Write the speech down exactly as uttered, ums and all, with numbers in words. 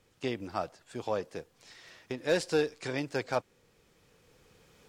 gegeben hat für heute. In erster Korinther Kapitel